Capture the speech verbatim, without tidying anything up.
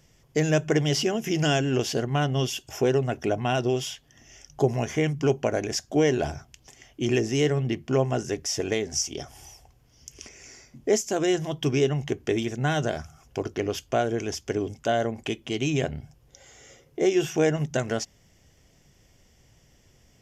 En la premiación final, los hermanos fueron aclamados como ejemplo para la escuela y les dieron diplomas de excelencia. Esta vez no tuvieron que pedir nada, porque los padres les preguntaron qué querían. Ellos fueron tan